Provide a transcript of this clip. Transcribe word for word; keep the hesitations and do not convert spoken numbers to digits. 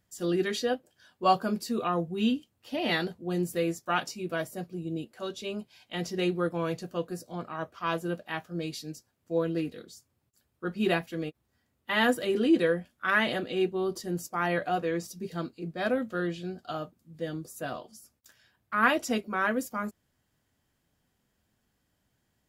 to leadership. Welcome to our We Can Wednesdays, brought to you by Simply Unique Coaching. And today we're going to focus on our positive affirmations for leaders. Repeat after me. As a leader, I am able to inspire others to become a better version of themselves. I take my responsibility.